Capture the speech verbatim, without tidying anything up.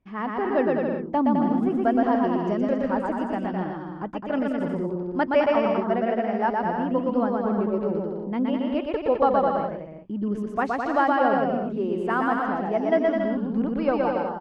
ಹ್ಯಾಕರ್ಗಳು ತಮ್ಮ ಮನಸ್ಸಿಗೆ ಬಂದ ಹಾಗೆ ಜನರ ಖಾಸಗಿತನನ ಅತಿಕ್ರಮಿಸಬಹುದು ಮತ್ತೆ ಅವರ ವಿವರಗಳನ್ನೆಲ್ಲ ಕದಿಯಬಹುದು ಅಂದ್ಕೊಂಡಿರೋದು ನನಗೆ ಕೆಟ್ಟ ಕೋಪ ಬರುತ್ತೆ. ಇದು ಸ್ಪಷ್ಟವಾಗಿ ಅವರ ವಿದ್ಯೆ, ಸಾಮರ್ಥ್ಯ ಎಲ್ಲದರಲ್ಲೂ ದುರುಪಯೋಗ.